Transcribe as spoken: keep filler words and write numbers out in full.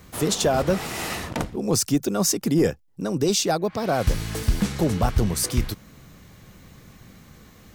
Fechada, o mosquito não se cria. Não deixe água parada. Combata o mosquito